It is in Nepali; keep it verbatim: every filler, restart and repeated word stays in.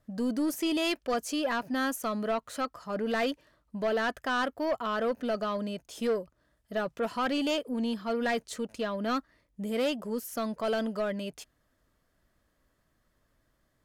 दुदुसीले पछि आफ्ना संरक्षकहरूलाई बलात्कारको आरोप लगाउने थियो र प्रहरीले उनीहरूलाई छुट्याउन धेरै घुस सङ्कलन गर्ने थियो।